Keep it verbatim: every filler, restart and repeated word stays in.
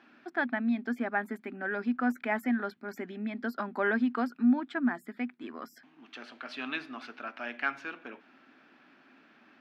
Los tratamientos y avances tecnológicos que hacen los procedimientos oncológicos mucho más efectivos. En muchas ocasiones no se trata de cáncer, pero